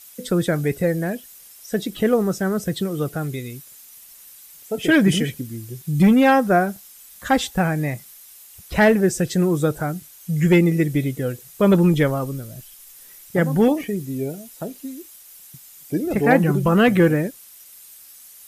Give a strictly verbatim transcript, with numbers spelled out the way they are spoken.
çalışan veteriner saçı kel olmasına rağmen saçını uzatan biriydi. Saç Şöyle düşün. Gibiydi. Dünyada kaç tane kel ve saçını uzatan güvenilir biri gördün? Bana bunun cevabını ver. Ya ama bu şeydi ya. Sanki tekrar diyorum, bana göre